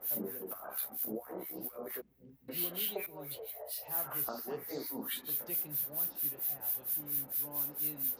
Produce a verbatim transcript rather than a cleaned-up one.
Well, because you immediately have this sense that Dickens wants you to have of being drawn into